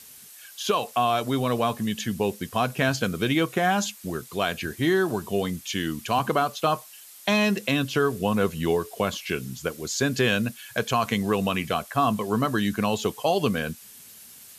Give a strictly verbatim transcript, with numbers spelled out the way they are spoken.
So uh, we want to welcome you to both the podcast and the video cast. We're glad you're here. We're going to talk about stuff and answer one of your questions that was sent in at talking real money dot com. But remember, you can also call them in